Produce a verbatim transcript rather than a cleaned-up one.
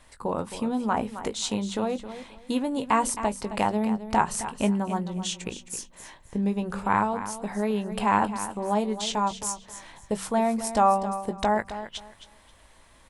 of human life that she enjoyed, even the aspect of gathering dusk in the London streets. The moving crowds, the hurrying cabs, the lighted shops, the flaring stalls, the dark